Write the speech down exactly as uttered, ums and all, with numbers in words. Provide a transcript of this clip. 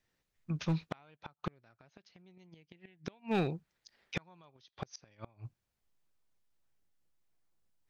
마을 밖으로 나가서 재밌는 얘기를 너무 경험하고 싶었어요.